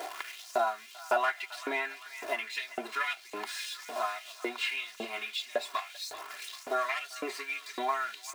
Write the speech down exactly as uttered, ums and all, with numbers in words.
Um, I like to come in and examine the droppings uh, of each hand and each test box. There are a lot of things that you can learn